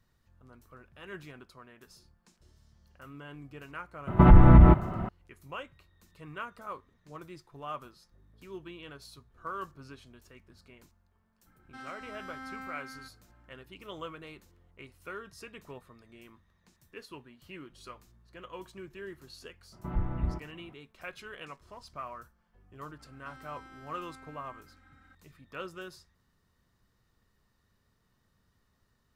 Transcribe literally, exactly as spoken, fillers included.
and then put an energy onto Tornadus, and then get a knock on him. If Mike can knock out one of these Quilavas, he will be in a superb position to take this game. He's already ahead by two prizes, and if he can eliminate a third Cyndaquil from the game, this will be huge. So he's going to Oak's New Theory for six, and he's going to need a catcher and a plus power in order to knock out one of those Quilavas. If he does this,